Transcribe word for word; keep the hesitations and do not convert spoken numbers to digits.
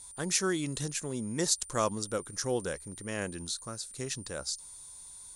I'm sure he intentionally missed problems about control deck and command in his classification test.